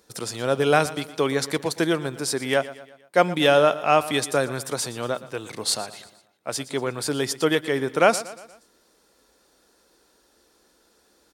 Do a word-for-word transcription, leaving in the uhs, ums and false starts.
Nuestra Señora de las Victorias, que posteriormente sería cambiada a fiesta de Nuestra Señora del Rosario. Así que bueno, esa es la historia que hay detrás.